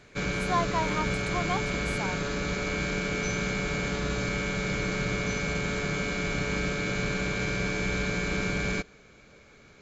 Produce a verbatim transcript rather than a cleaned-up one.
It's like I have to torment him some.